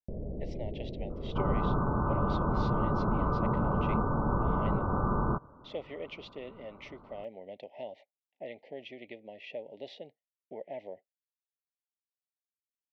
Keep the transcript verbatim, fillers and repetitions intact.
It's not just about the stories, but also the science and psychology behind them. So if you're interested in true crime or mental health, I'd encourage you to give my show a listen wherever